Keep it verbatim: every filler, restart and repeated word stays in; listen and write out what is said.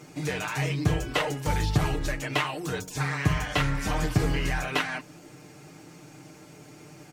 Then I ain't gon' go for this tone checking all the time. Talking to me out of line.